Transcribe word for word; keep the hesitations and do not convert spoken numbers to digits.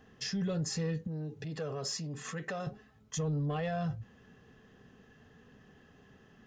Schülern zählten Peter Racine Fricker, John Mayer,